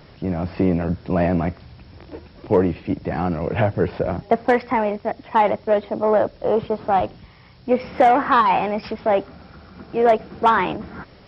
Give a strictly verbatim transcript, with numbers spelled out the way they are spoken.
you know, seeing her land like forty feet down or whatever, so. The first time we tried to throw triple loop, it was just like, you're so high, and it's just like, you're like flying.